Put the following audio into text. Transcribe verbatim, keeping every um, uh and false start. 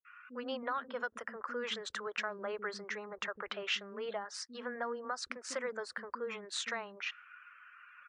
We need not give up the conclusions to which our labors in dream interpretation lead us, even though we must consider those conclusions strange.